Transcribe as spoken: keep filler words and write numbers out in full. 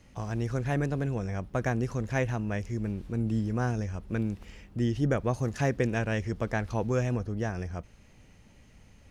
อ๋ออันนี้คนไข้ไม่ต้องเป็นห่วงเลยครับประกันที่คนไข้ทำไว้คือมันมันดีมากเลยครับมันดีที่แบบว่าคนไข้เป็นอะไรคือประกัน cover ให้หมดทุกอย่างเลยครับ